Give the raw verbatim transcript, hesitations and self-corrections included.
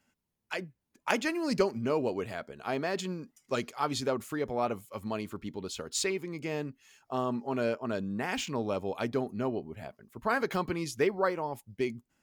I I genuinely don't know what would happen. I imagine, like, obviously that would free up a lot of, of money for people to start saving again. Um, on a on a national level, I don't know what would happen. For private companies, they write off big